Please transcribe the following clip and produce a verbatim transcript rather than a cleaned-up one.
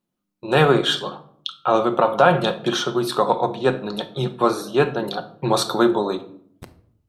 Не вийшло. Але виправдання більшовицького об'єднання і возз'єднання Москви були.